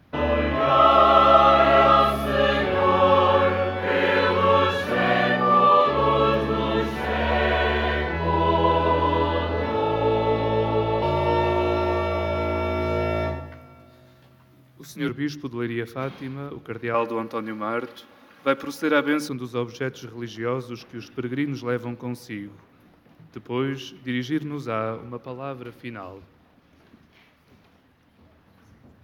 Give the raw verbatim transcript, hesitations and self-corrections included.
O senhor Bispo de Leiria Fátima, o Cardeal Dom António Marto, vai proceder à bênção dos objetos religiosos que os peregrinos levam consigo. Depois, dirigir-nos-á uma palavra final.